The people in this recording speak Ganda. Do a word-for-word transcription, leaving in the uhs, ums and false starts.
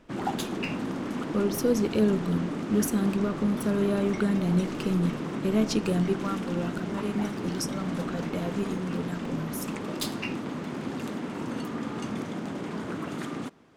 Olusozi Elgon lusangibwa ku nsalo ya Uganda ne Kenya era kigambibwa mbu lwakamala emyaka egisoba mu bukadde abiri mu buna ku nsi.